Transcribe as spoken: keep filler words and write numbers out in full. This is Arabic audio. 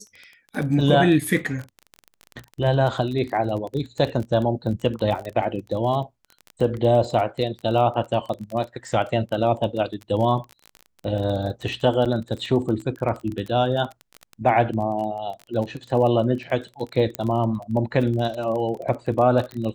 بمقابل لا الفكرة. لا لا، خليك على وظيفتك. انت ممكن تبدا يعني بعد الدوام، تبدا ساعتين ثلاثه، تاخذ من وقتك ساعتين ثلاثه بعد الدوام. آه، تشتغل، انت تشوف الفكره في البدايه. بعد ما لو شفتها والله نجحت، اوكي تمام، ممكن آه، حط في بالك انه